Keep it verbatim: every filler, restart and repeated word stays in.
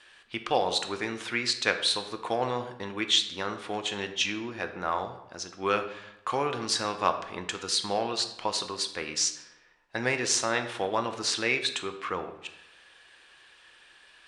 He paused within three steps of the corner in which the unfortunate Jew had now, as it were, coiled himself up into the smallest possible space, and made a sign for one of the slaves to approach.